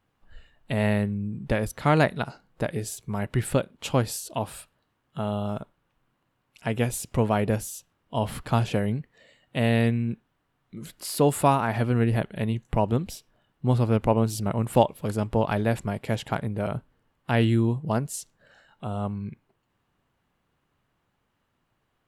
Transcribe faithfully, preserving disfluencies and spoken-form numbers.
And that is Carlite lah. That is my preferred choice of, uh, I guess, providers of car sharing. And so far, I haven't really had any problems. Most of the problems is my own fault. For example, I left my cash card in the I U once. Um,